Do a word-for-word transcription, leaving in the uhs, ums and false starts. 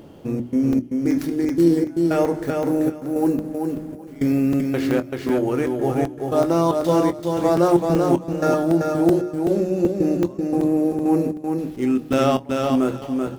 مثله يركبون إن نشأ نغرقهم فلا طريق لهم ولا هم ينقذون إلا رحمة